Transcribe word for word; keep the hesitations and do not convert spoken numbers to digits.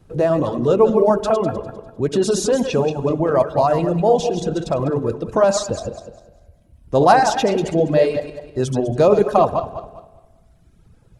down a little more toner, which is essential when we're applying emulsion to the toner with the press stud. The last change we'll make is we'll go to color.